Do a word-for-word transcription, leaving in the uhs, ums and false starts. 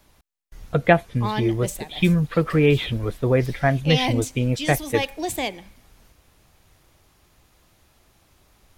Augustine's view was that human procreation was the way the transmission and was being effected. Jesus was like, listen,